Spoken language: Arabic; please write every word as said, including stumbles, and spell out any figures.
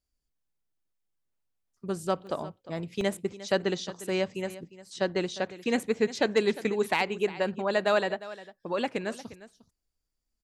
بالظبط اه، يعني في ناس بتتشد للشخصية، في ناس بتتشد للشكل، في ناس بتتشد للفلوس عادي جدا، ولا ده ولا ده. فبقول لك الناس شخص...